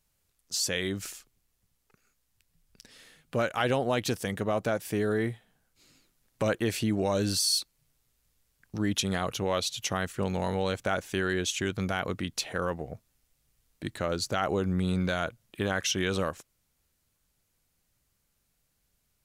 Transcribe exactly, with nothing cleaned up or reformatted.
save. But I don't like to think about that theory. But if he was reaching out to us to try and feel normal, if that theory is true, then that would be terrible. Because that would mean that it actually is our